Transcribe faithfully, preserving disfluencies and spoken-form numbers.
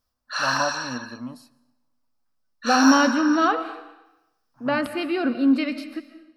Lahmacun yiyebilir miyiz? Lahmacun var. Ben seviyorum ince ve çıtır.